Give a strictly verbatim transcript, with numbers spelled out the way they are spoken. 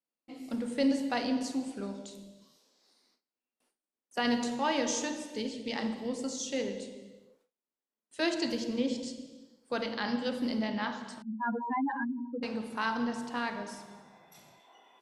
und du findest bei ihm Zuflucht. Seine Treue schützt dich wie ein großes Schild. Fürchte dich nicht vor den Angriffen in der Nacht und habe keine Angst vor den Gefahren des Tages.